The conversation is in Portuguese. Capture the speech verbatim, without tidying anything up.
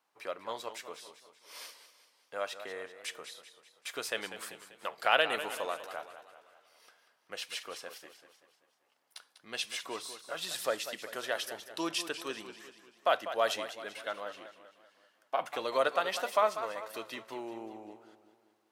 Pior, mãos ou pescoço? Eu acho que é pescoço. Pescoço é mesmo o fim. Não, cara nem vou falar de cara. Mas pescoço é fedido. Mas pescoço. Às vezes vejo, tipo, aqueles gajos estão todos tatuadinhos. Pá, tipo o Agir. Podemos ficar no Agir. Pá, porque ele agora está nesta fase, não é? Que estou tipo...